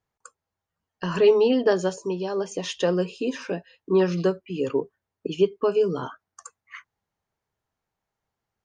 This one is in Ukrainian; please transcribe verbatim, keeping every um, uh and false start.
Гримільда засміялася ще лихіше, ніж допіру, й відповіла: